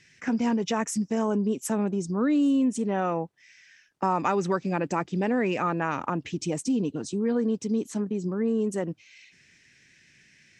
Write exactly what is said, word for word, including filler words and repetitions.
come down to Jacksonville and meet some of these Marines, you know. Um, I was working on a documentary on uh, on P T S D, and he goes, you really need to meet some of these Marines. And